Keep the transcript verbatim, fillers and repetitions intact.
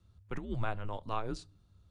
But all men are not liars.